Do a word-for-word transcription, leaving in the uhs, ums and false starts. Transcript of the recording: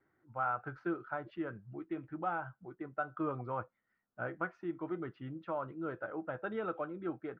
và thực sự khai triển mũi tiêm thứ ba, mũi tiêm tăng cường rồi. Đấy, vaccine covid mười chín cho những người tại Úc này. Tất nhiên là có những điều kiện